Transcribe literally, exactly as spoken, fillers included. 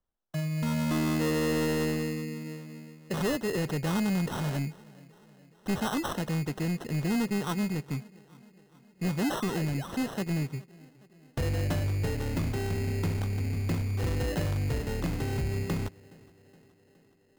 Sehr geehrte Damen und Herren, die Veranstaltung beginnt in wenigen Augenblicken. Wir wünschen Ihnen viel Vergnügen.